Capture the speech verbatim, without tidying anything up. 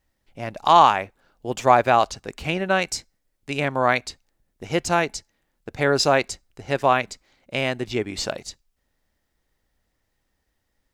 and I will drive out the Canaanite, the Amorite, the Hittite, the Perizzite, the Hivite, and the Jebusite.